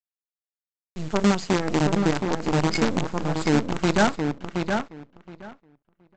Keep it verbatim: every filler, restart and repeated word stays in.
informazioa informazioa informazioa informazioa